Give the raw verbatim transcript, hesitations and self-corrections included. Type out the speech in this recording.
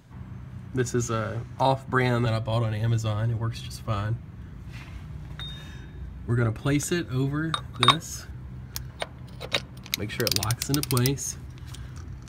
This is a off-brand that I bought on Amazon. It works just fine. We're going to place it over this. Make sure it locks into place.